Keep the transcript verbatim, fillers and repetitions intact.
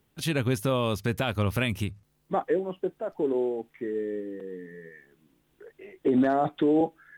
Da questo spettacolo, Frankie? Ma è uno spettacolo che è nato